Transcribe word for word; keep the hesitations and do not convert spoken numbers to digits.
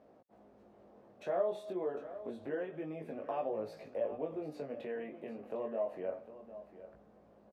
Charles Stewart was buried beneath an obelisk at Woodland Cemetery in Philadelphia.